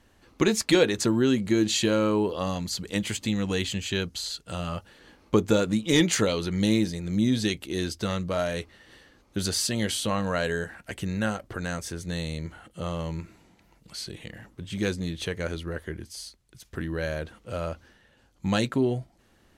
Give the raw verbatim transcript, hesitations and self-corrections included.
But it's good. It's a really good show. Um, some interesting relationships. Uh, but the the intro is amazing. The music is done by, there's a singer-songwriter. I cannot pronounce his name. Um, let's see here. But you guys need to check out his record. It's it's pretty rad. Uh, Michael